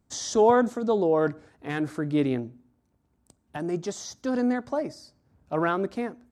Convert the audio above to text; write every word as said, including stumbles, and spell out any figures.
sword for the Lord and for Gideon. And they just stood in their place around the camp.